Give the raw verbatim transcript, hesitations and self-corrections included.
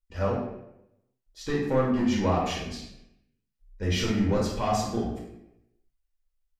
Help? State Farm gives you options. They show you what's possible